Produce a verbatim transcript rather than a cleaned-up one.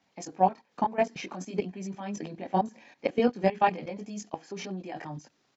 As a prod, Congress should consider increasing fines against platforms that fail to verify the identities of social media accounts.